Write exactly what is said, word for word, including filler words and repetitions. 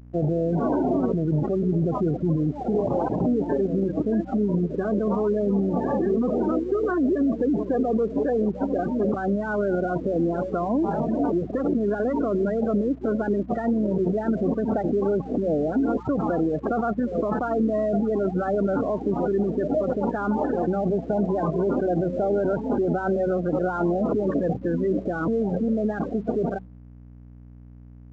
da pierwszego jesteśmy szczęśliwi, zadowoleni. No co ma więcej trzeba do szczęścia? Wspaniałe wrażenia są. Jesteśmy daleko od mojego miejsca zamieszkania, nie wiedziałam, że coś takiego istnieje. No super jest, towarzystwo fajne, wielu znajomych osób, z którymi się spotykam. Nowy sąd jak zwykle wesoły, rozśpiewany, rozegrany, piękne przeżycia. Jeździmy na wszystkie